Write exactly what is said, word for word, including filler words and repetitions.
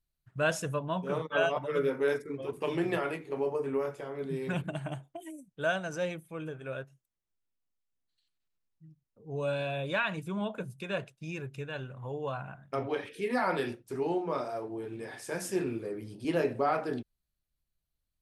بس يا فالموقف ده نهار أبيض يا برضه باسم، أنت طمني واخدني. عليك يا بابا دلوقتي عامل إيه؟ لا انا زي الفل دلوقتي. ويعني في مواقف كده كتير كده اللي هو. طب واحكي لي عن التروما أو الإحساس اللي بيجي لك بعد